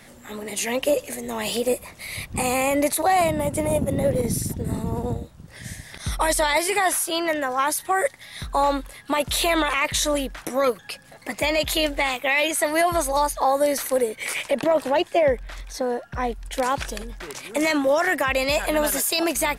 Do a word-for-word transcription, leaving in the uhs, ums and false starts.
I'm gonna drink it, even though I hate it. And it's wet, and I didn't even notice. No. Alright, so as you guys seen in the last part, um, my camera actually broke. But then it came back, alright? So we almost lost all those footage. It broke right there, so I dropped it. And then water got in it, and it was the same exact